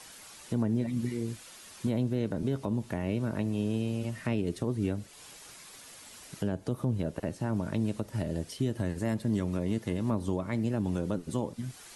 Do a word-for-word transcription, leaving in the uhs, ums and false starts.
Nhưng mà như anh V như anh V bạn biết có một cái mà anh ấy hay ở chỗ gì không? Là tôi không hiểu tại sao mà anh ấy có thể là chia thời gian cho nhiều người như thế, mặc dù anh ấy là một người bận rộn nhá.